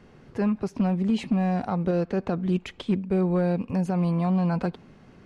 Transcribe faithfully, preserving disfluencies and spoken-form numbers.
W tym postanowiliśmy, aby te tabliczki były zamienione na takie